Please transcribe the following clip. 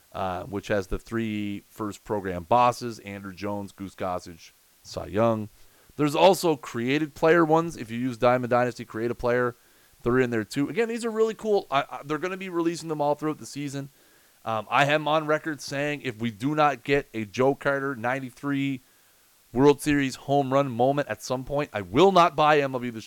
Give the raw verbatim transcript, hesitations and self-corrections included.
uh, which has the three first program bosses, Andrew Jones, Goose Gossage, Cy Young. There's also created player ones. If you use Diamond Dynasty, create a player. They're in there too. Again, these are really cool. I, I, they're going to be releasing them all throughout the season. Um, I am on record saying if we do not get a Joe Carter ninety-three World Series home run moment at some point, I will not buy M L B The